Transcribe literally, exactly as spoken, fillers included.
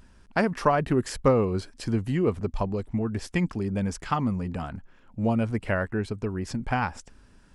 I have tried to expose to the view of the public more distinctly than is commonly done one of the characters of the recent past.